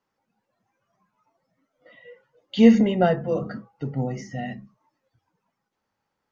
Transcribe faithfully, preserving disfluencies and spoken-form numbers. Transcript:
"Give me my book," the boy said.